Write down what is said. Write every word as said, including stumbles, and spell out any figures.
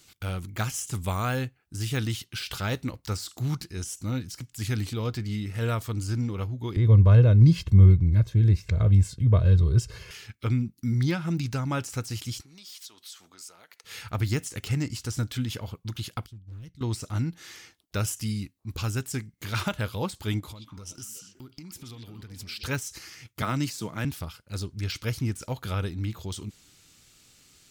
äh, Gastwahl sicherlich streiten, ob das gut ist. Ne? Es gibt sicherlich Leute, die Hella von Sinnen oder Hugo Egon Balder nicht mögen. Natürlich, klar, wie es überall so ist. Ähm, mir haben die damals tatsächlich nicht so zugesagt. Aber jetzt erkenne ich das natürlich auch wirklich absolut neidlos an, dass die ein paar Sätze gerade herausbringen konnten. Das ist insbesondere unter diesem Stress gar nicht so einfach. Also wir sprechen jetzt auch gerade in Mikros und